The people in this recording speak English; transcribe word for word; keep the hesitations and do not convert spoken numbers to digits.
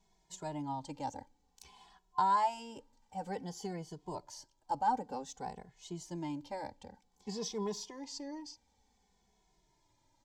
Ghostwriting altogether. I have written a series of books about a ghostwriter. She's the main character. Is this your mystery series?